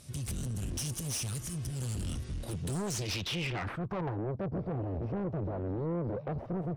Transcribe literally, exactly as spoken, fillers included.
adică îndrăgită și atemporală, cu douăzeci și cinci la sută mai multă putere, jantă de aluminiu de optsprezece